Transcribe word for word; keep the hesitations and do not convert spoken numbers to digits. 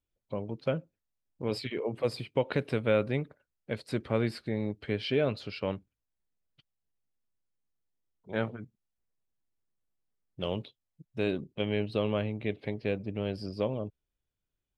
Kann gut sein. Was ich, auf was ich Bock hätte, wäre Ding, F C Paris gegen P S G anzuschauen. Ja. Na und? Der, wenn wir im Sommer hingehen, fängt ja die neue Saison an.